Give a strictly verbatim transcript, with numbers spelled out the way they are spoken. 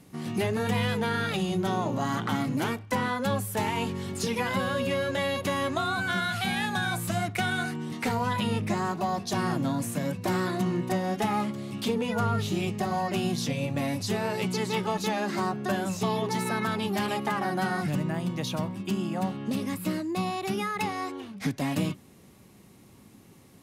眠れないのはあなたのせい。違う夢でも会えますか。可愛いかぼちゃのスタンプで君を一人占め。じゅういちじごじゅうはっぷん王子様になれたらな。なれないんでしょ、いいよ。目が覚める夜二人